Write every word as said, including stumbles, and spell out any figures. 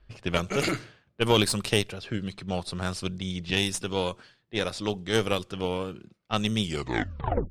eventet. Det var liksom caterat hur mycket mat som helst. Det var D Js, det var deras logga överallt, det var anime.